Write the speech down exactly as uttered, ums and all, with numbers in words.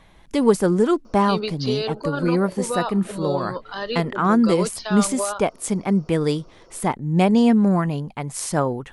There was a little balcony at the rear of the second floor, and on this Missus Stetson and Billy sat many a morning and sewed.